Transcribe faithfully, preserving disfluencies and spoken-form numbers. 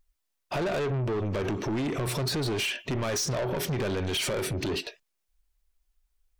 Alle Alben wurden bei Dupuis auf Französisch, die meisten auch auf Niederländisch veröffentlicht.